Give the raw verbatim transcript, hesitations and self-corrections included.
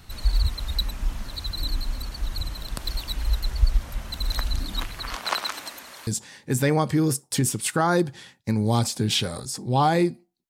Is, is they want people to subscribe and watch their shows. Why